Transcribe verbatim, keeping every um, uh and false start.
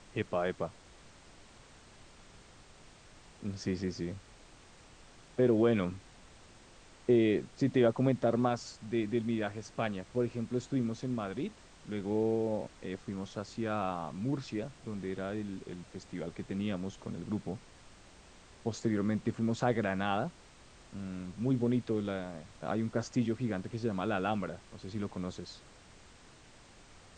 Epa, epa. Mm, sí, sí, sí. Pero bueno, eh, sí te iba a comentar más de, del mi viaje a España. Por ejemplo, estuvimos en Madrid, luego eh, fuimos hacia Murcia, donde era el, el festival que teníamos con el grupo. Posteriormente fuimos a Granada, mm, muy bonito. La, hay un castillo gigante que se llama la Alhambra, no sé si lo conoces.